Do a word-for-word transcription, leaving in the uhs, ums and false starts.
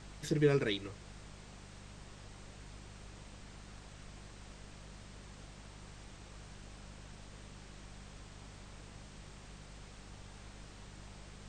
servir al reino.